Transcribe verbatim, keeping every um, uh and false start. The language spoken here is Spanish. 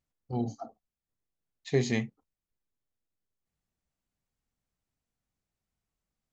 Uf, sí, sí.